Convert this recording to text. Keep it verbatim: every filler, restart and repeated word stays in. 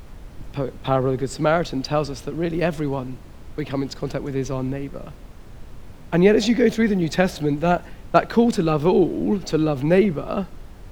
the parable of the Good Samaritan tells us that really everyone we come into contact with is our neighbour. And yet as you go through the New Testament, that, that call to love all, to love neighbour,